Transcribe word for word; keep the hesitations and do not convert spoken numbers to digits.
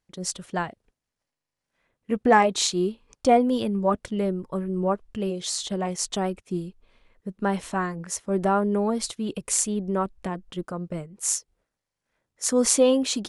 us to fly. Replied she, Tell me in what limb or in what place shall I strike thee with my fangs, for thou knowest we exceed not that recompense. So saying, she